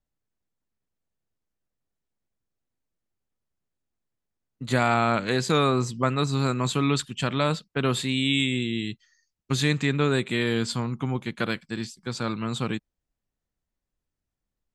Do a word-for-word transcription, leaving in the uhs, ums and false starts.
Ya, esas bandas, o sea, no suelo escucharlas, pero sí, pues sí entiendo de que son como que características, al menos ahorita.